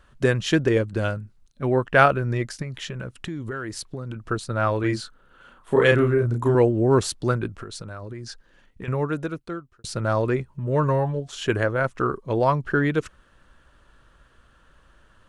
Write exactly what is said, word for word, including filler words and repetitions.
Then should they have done. It worked out in the extinction of two very splendid personalities, for Edward and the girl were splendid personalities, in order that a third personality, more normal, should have, after a long period of